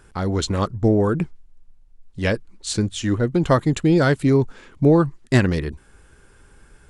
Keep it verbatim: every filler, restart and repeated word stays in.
I was not bored. Yet, since you have been talking to me, I feel more animated.